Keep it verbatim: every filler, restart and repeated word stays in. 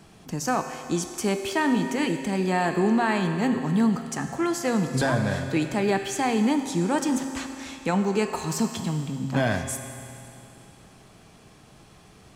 그래서 이집트의 피라미드, 이탈리아 로마에 있는 원형극장 콜로세움 있죠. 네네. 또 이탈리아 피사에 있는 기울어진 사탑, 영국의 거석 기념물입니다. 네.